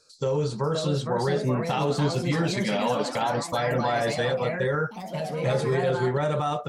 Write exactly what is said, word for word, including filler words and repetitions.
Those verses, Those verses were written were thousands, thousands of years, years ago, ago as God inspired by Isaiah, but there, as we, as we read about